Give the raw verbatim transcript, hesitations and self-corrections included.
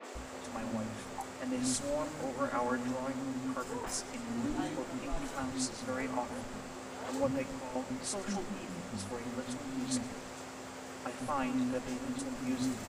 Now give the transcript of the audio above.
to my wife, and they swarm over our drawing room carpets in blue or pink clouds very often, and what they call social evenings for a little music. I find that a little music